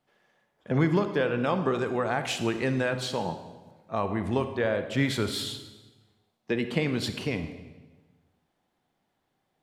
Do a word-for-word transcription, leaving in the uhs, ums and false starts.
And we've looked at a number that were actually in that song. Uh, we've looked at Jesus, that he came as a king.